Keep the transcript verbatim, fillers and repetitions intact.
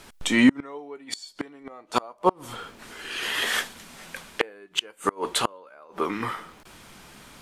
Do you know what he's spinning on top of? A Jethro Tull album.